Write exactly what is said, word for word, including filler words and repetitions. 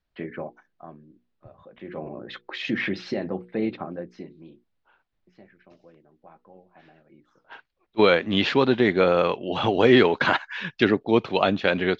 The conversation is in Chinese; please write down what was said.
这种嗯呃和这种叙事线都非常的紧密，现实生活也能挂钩，还蛮有意思的。对你说的这个，我我也有看，就是国土安全这个